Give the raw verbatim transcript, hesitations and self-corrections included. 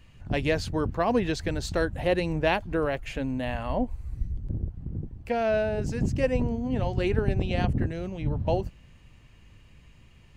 I guess we're probably just going to start heading that direction now, because it's getting, you know, later in the afternoon. We were both